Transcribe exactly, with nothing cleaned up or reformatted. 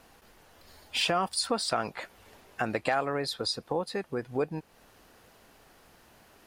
Shafts were sunk, and the galleries were supported with wooden